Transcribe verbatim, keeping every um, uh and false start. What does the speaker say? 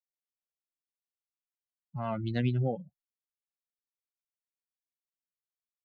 ああ、南の方。